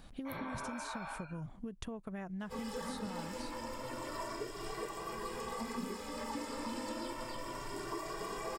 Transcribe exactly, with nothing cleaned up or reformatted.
He was most insufferable, would talk about nothing but science.